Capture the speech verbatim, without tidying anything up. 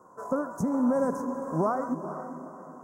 thirteen minutes right